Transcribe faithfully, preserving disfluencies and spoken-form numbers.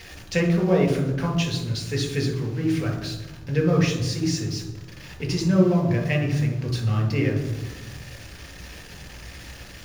Take away from the consciousness this physical reflex, and emotion ceases. It is no longer anything but an idea.